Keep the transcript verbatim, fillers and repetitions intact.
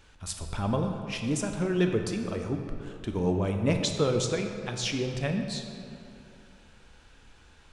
As for Pamela, she is at her liberty, I hope, to go away next Thursday, as she intends.